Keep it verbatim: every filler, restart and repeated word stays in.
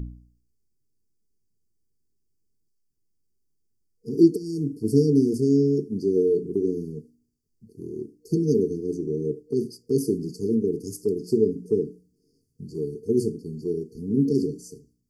일단 부산에서 이제 우리가 그 터미널에 가가지고 버스, 버스 이제 자전거를 다섯 대를 집어넣고 이제 거기서부터 이제 강릉까지 왔어요.